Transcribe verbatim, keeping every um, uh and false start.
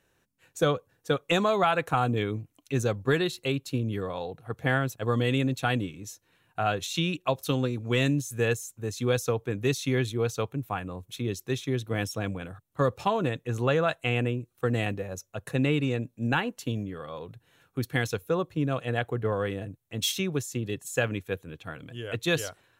So, so Emma Raducanu is a British eighteen-year-old. Her parents are Romanian and Chinese. Uh, she ultimately wins this, this U S Open, this year's U S Open final. She is this year's Grand Slam winner. Her opponent is Leylah Annie Fernandez, a Canadian nineteen-year-old whose parents are Filipino and Ecuadorian, and she was seeded seventy-fifth in the tournament. Yeah, it just, yeah.